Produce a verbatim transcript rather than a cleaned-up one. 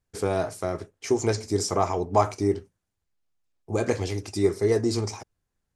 ف... فبتشوف ناس كتير الصراحه وطباع كتير، وبقابلك مشاكل كتير، فهي دي سنه الحياه.